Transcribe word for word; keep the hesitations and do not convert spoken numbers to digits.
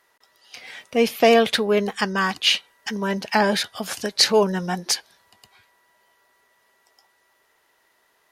They failed to win a match and went out of the tournament.